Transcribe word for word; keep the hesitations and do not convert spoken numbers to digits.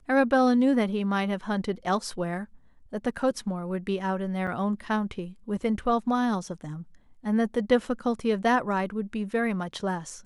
Arabella knew that he might have hunted elsewhere, that the Cottesmore would be out in their own county, within twelve miles of them, and that the difficulty of that ride would be very much less.